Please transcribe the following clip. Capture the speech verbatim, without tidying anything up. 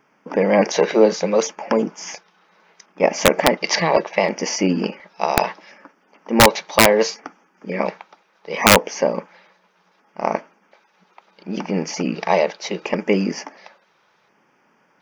play around. So who has the most points? Yeah, so kind of, it's kind of like fantasy. Uh, the multipliers, you know, they help. So uh, you can see I have two Kempes.